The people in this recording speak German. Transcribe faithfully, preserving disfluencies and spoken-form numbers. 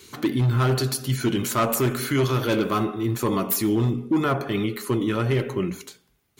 Beinhaltet die für den Fahrzeugführer relevanten Informationen unabhängig von ihrer Herkunft.